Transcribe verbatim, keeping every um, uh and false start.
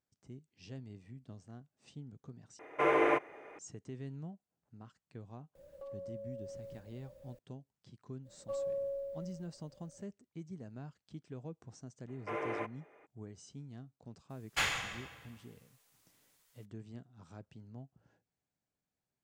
été jamais vu dans un film commercial. Cet événement marquera le début de sa carrière en tant qu'icône sensuelle. En dix-neuf cent trente-sept, Hedy Lamarr quitte l'Europe pour s'installer aux États-Unis où elle signe un contrat avec le studio M G M. Elle devient rapidement